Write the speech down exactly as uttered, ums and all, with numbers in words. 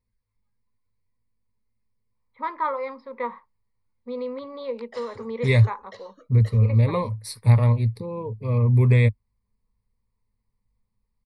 Cuman kalau yang sudah mini-mini gitu, aduh miris Iya, Kak aku. betul. Miris Memang banget. sekarang itu eh, budaya